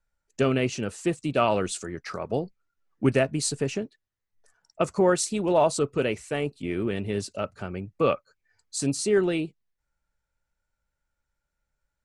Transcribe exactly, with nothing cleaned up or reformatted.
donation of fifty dollars for your trouble. Would that be sufficient? Of course, he will also put a thank you in his upcoming book. Sincerely,